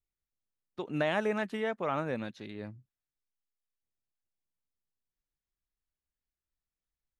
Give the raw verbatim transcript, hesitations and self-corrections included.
तो नया लेना चाहिए या पुराना लेना चाहिए?